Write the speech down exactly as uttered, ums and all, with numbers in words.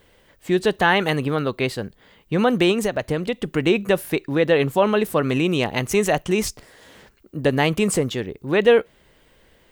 Future time and a given location. Human beings have attempted to predict the fa- weather informally for millennia and since at least the nineteenth century. Weather